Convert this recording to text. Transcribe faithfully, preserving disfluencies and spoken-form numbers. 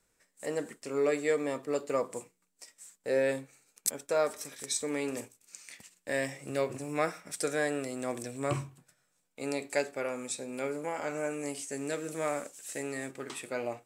ένα πληκτρολόγιο με απλό τρόπο. Ε, αυτά που θα χρειαστούμε είναι ε, ενόπνευμα. Αυτό δεν είναι ενόπνευμα, είναι κάτι παρόμοιο σαν ενόπνευμα, αλλά αν έχετε ενόπνευμα θα είναι πολύ πιο καλά.